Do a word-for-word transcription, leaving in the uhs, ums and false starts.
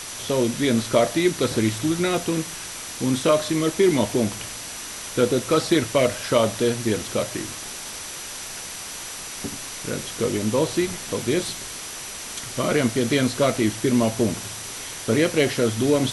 savu dienas kārtību, kas ir izsludināta, un, un sāksim ar pirmo punktu. Tātad, kas ir par šādu te dienas kārtību? Redzu, ka vienbalsīgi. Paldies. Pārējām pie dienas kārtības pirmā punkta. Par iepriekšējās domas